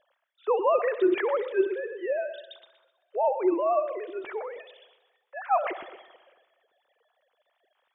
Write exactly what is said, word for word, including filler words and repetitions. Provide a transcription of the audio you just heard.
So long as the choice is in yes, what we love is a choice.